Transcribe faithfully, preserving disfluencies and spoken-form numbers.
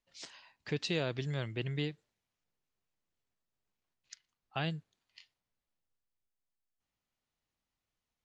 Kötü ya, bilmiyorum. Benim bir aynı